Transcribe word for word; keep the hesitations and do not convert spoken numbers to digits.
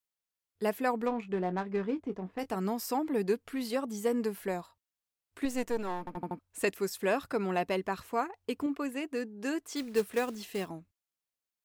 La fleur blanche de la marguerite est en fait un ensemble de plusieurs dizaines de fleurs. Plus étonnant, cette fausse fleur, comme on l'appelle parfois, est composée de deux types de fleurs différents.